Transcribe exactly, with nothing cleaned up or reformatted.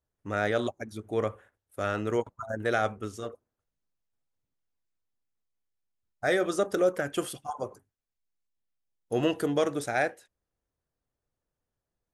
ما يلا حجز كورة، فنروح بقى نلعب بالظبط. ايوه بالظبط، اللي هو انت هتشوف صحابك. وممكن برضو ساعات